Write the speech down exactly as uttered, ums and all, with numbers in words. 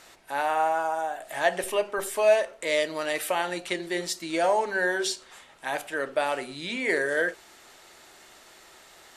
uh, had the flipper foot, and when I finally convinced the owners, after about a year,